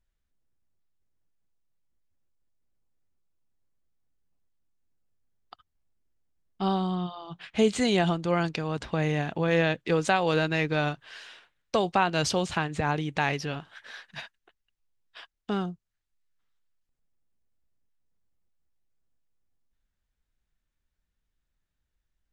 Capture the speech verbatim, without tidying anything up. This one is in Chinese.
哦，黑镜也很多人给我推耶，我也有在我的那个豆瓣的收藏夹里待着。嗯